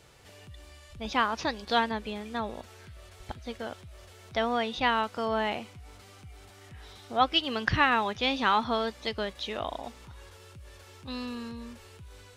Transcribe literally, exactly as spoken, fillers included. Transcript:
等一下，趁你坐在那边，那我把这个，等我一下、哦，各位，我要给你们看，我今天想要喝这个酒，嗯，